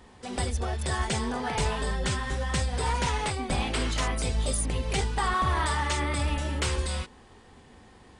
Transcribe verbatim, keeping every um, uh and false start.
But his words got in the way. Then he tried to kiss me goodbye.